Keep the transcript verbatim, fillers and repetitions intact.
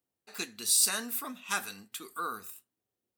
could descend from heaven to earth.